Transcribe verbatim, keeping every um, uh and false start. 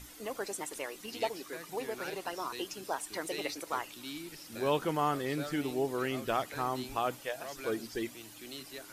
No purchase necessary. V G W Group. Void where prohibited by law. eighteen plus. Terms and conditions apply. Welcome on into the Wolverine dot com podcast. Playing safe.